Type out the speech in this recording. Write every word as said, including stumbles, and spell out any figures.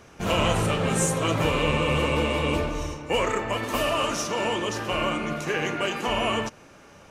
Ор баққа жолышқан кең байтақ